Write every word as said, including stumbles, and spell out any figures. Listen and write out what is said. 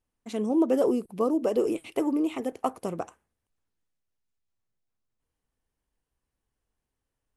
عشان هم بدأوا يكبروا، بدأوا يحتاجوا مني حاجات اكتر بقى.